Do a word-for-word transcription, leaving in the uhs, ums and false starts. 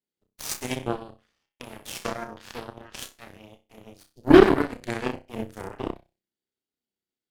stable and strong shoulders, and, he, and he's really, really good inverted.